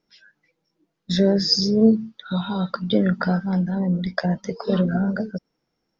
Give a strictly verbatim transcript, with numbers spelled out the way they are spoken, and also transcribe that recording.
Josine wahawe akabyiniro ka Van Damme muri Karate kubera ubuhanga agaragaza